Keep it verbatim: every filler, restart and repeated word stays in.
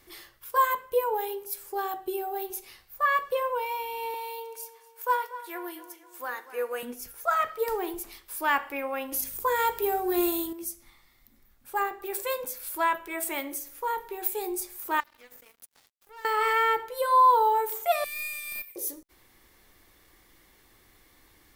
Flap your wings, flap your wings, flap your wings. Flap your wings, flap your wings, flap your wings, flap your wings, flap your wings. Flap your fins, flap your fins, flap your fins, flap your fins, flap your fins.